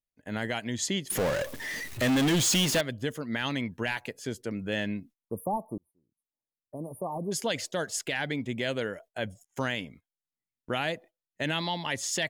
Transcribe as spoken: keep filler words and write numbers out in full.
and I got new seats for it. And the new seats have a different mounting bracket system than the factory seats. And so I just like start scabbing together a frame, right? And I'm on my second